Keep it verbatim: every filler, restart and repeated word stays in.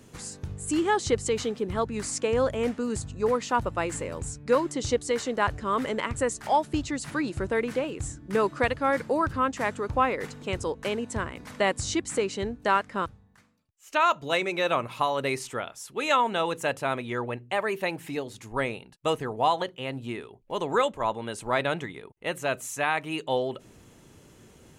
See how ShipStation can help you scale and boost your Shopify sales. Go to ShipStation dot com and access all features free for thirty days. No credit card or contract required. Cancel anytime. That's ShipStation dot com. Stop blaming it on holiday stress. We all know it's that time of year when everything feels drained, both your wallet and you. Well, the real problem is right under you. It's that saggy old